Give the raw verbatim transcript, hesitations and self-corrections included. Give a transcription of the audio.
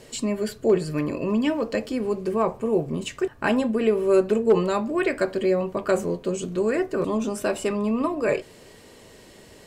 в использовании. У меня вот такие вот два пробничка. Они были в другом наборе, который я вам показывала тоже до этого. Нужно совсем немного.